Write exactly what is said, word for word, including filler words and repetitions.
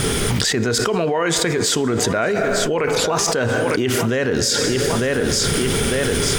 See, the Scotland Warriors to get sorted today. What a cluster if that is. If that is. If that is.